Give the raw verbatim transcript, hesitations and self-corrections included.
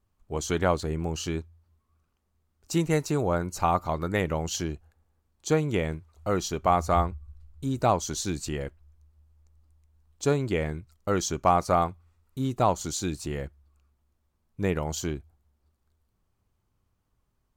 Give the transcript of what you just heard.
我是廖哲一牧师。今天经文查考的内容是箴言二十八章一到十四节。箴言二十八章一到十四节，内容是：